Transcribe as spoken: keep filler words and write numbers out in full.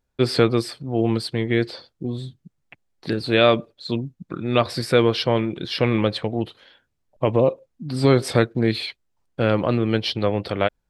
Das ist ja das, worum es mir geht. Also ja, so nach sich selber schauen ist schon manchmal gut. Aber du sollst halt nicht ähm, andere Menschen darunter leiden.